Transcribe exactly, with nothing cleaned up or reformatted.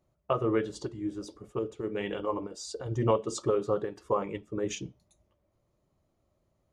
Other registered users prefer to remain anonymous and do not disclose identifying information.